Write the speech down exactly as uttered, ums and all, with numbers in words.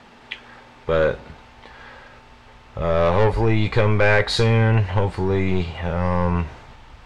But uh, hopefully you come back soon. Hopefully um,